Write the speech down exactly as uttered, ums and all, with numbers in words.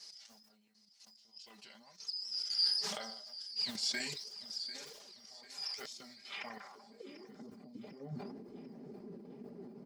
So getting on. Uh, as you can see, you can see, you can see,